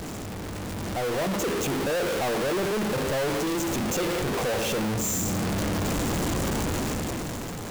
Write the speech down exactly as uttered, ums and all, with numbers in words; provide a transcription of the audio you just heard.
I wanted to urge our relevant authorities to take precautions.